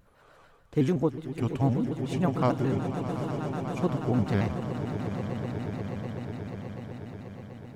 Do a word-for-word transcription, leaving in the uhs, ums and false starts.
대중교통, 신용카드, 소득공제